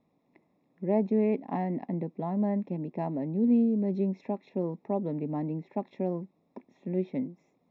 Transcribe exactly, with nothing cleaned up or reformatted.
Graduate unemployment can become a newly emerging structural problem demanding structural solutions.